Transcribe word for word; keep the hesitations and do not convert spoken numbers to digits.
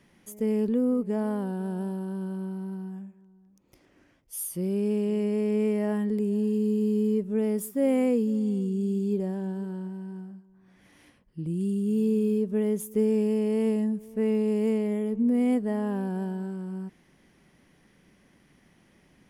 este lugar. Sean libres de ira, libres de enfermedad.